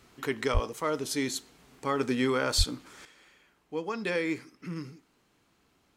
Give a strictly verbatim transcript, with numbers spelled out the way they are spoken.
could go, the farthest east part of the U S And well, one day